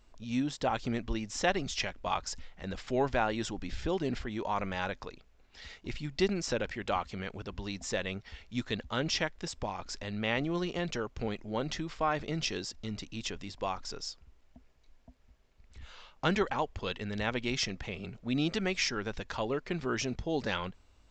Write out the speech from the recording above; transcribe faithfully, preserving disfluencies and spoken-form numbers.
Use Document Bleed Settings checkbox, and the four values will be filled in for you automatically. If you didn't set up your document with a bleed setting, you can uncheck this box and manually enter zero point one two five inches into each of these boxes. Under Output in the navigation pane, we need to make sure that the Color Conversion pull-down